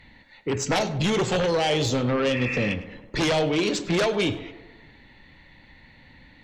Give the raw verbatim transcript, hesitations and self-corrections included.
It's not beautiful horizon or anything. Piauí is Piauí.